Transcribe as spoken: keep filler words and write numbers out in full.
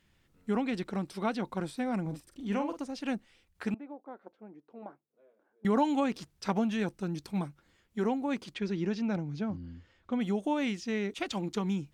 이런 게 이제 그런 두 가지 역할을 수행하는 건데 이런 것도 사실은 근대국가가 갖추는 유통망 이런 거의 기, 자본주의 어떤 유통망 이런 거에 기초해서 이루어진다는 거죠. 음. 그러면 요거의 이제 최정점이